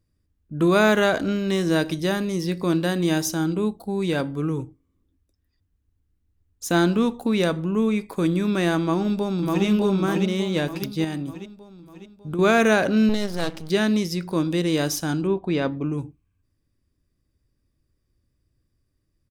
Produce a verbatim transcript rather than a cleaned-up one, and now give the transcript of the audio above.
Duara nne za kijani ziko ndani ya sanduku ya blue. Sanduku ya blue iko nyuma ya maumbo mviringo manne ya kijani. Duara nne za kijani ziko mbele ya sanduku ya blue.